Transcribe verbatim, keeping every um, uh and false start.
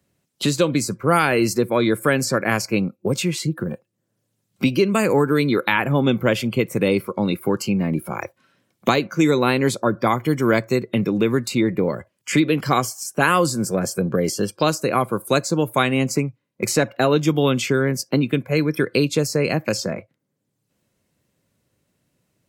Just don't be surprised if all your friends start asking, what's your secret? Begin by ordering your at-home impression kit today for only fourteen ninety-five. Bite Clear aligners are doctor-directed and delivered to your door. Treatment costs thousands less than braces, plus they offer flexible financing, accept eligible insurance, and you can pay with your H S A F S A.